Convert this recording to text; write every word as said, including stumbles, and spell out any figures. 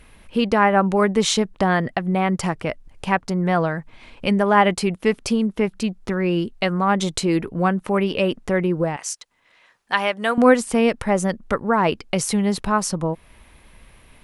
He died on board the ship Dunn of Nantucket, Captain Miller, in the latitude fifteen fifty-three and longitude one forty-eight thirty west. I have no more to say at present, but write as soon as possible.